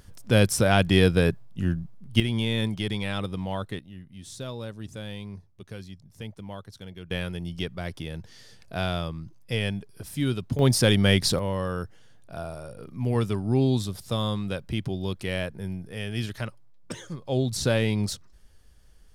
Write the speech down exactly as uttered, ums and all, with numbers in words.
That's the idea that you're getting in, getting out of the market. You you sell everything because you think the market's going to go down, then you get back in. Um, and a few of the points that he makes are uh, more the rules of thumb that people look at, and, and these are kind of old sayings